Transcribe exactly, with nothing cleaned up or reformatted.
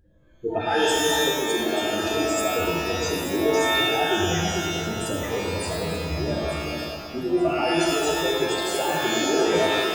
With the highest expectancy concentrations of infection towards the population in central and southern U S, due to the highest risk focused staffing area